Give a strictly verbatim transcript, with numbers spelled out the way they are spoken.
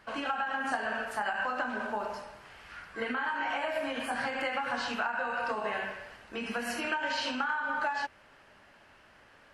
הותירה בנו צלקות עמוקות. למעלה מאלף נרצחי טבח השבעה באוקטובר מתווספים לרשימה הארוכה של